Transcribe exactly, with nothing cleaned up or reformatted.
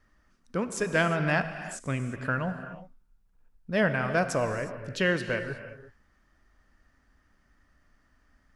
"Don't sit down on that," exclaimed the Colonel. "There now, that's all right. The chair's better."